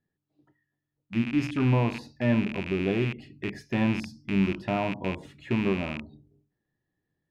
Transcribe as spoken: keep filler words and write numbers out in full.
The easternmost end of the lake extends in the town of Cumberland.